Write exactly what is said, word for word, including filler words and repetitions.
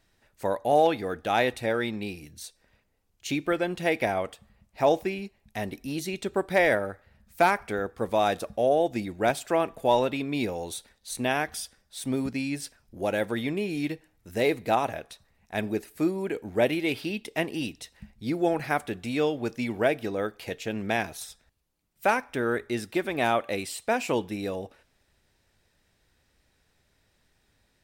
for all your dietary needs. Cheaper than takeout, healthy, and easy to prepare, Factor provides all the restaurant-quality meals, snacks, smoothies, whatever you need, they've got it. And with food ready to heat and eat, you won't have to deal with the regular kitchen mess. Factor is giving out a special deal